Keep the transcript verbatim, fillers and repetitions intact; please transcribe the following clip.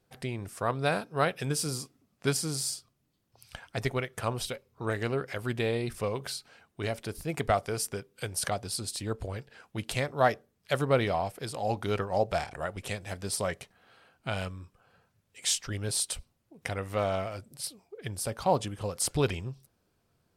from that, right? And this is, this is, I think when it comes to regular, everyday folks, we have to think about this, that, and Scott, this is to your point, we can't write everybody off as all good or all bad, right? We can't have this like um, extremist kind of, uh, in psychology, we call it splitting.